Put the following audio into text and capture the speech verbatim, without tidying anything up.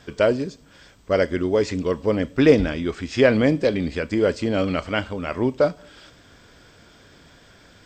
detalles para que Uruguay se incorpore plena y oficialmente a la iniciativa china de una franja, una ruta,